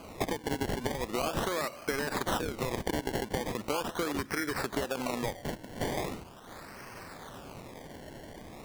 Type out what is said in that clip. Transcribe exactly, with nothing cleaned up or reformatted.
По тридесет девет glasova, pedeset šest zarez trideset osam posto ili trideset jedan na nula.